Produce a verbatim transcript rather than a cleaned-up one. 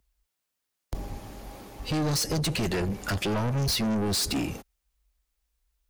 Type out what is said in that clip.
He was educated at Lawrence University.